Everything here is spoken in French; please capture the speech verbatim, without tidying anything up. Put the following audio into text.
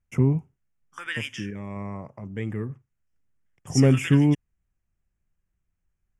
Show. Je Rebel pense que Ridge. c'est un, un banger. C'est Truman Rebel Show, Ridge.